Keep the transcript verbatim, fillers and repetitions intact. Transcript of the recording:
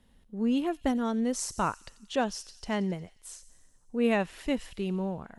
We have been on this spot just ten minutes. We have fifty more.